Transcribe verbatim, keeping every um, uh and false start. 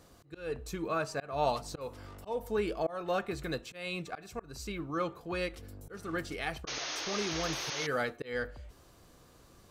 good to us at all. So hopefully our luck is going to change. I just wanted to see real quick. There's the Richie Ashburn, twenty-one K right there.